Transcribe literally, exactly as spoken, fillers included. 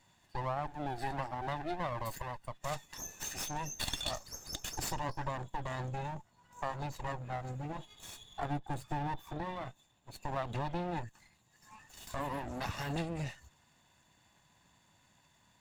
तो आप मुझे लगाना भी पड़ा अपना पता। इसमें सरफ डाल के डाल दिया, पानी सरफ डाल दिया। अभी कुछ देर में फूलेगा, उसके बाद धो देंगे और नहा लेंगे।